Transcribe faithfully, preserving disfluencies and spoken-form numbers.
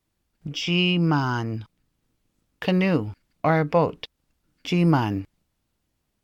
Jiman. Canoe or a boat. Jiman.